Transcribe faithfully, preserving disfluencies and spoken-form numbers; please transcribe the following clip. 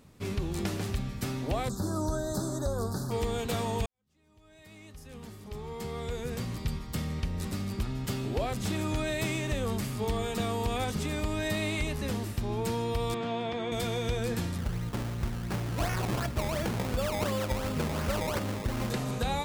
What you waiting for now? What you waiting for now? What you waiting for?